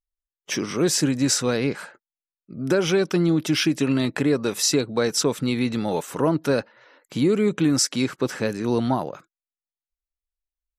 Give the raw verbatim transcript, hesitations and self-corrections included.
Чужой среди своих. Даже это неутешительное кредо всех бойцов невидимого фронта к Юрию Клинских подходило мало.